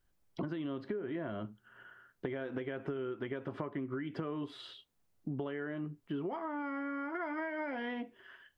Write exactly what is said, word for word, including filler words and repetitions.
I said, you know, it's good, yeah. They got they got the they got the fucking Gritos blaring, just why?